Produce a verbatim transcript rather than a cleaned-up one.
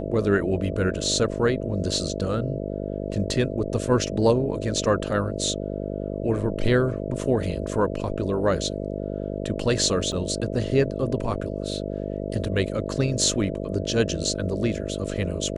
whether it will be better to separate when this is done, content with the first blow against our tyrants, or to prepare beforehand for a popular rising, to place ourselves at the head of the populace, and to make a clean sweep of the judges and the leaders of Hanos